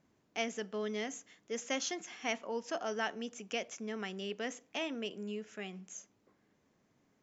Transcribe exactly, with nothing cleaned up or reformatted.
as a bonus the sessions have also allowed me to get to know my neighbours and make new friends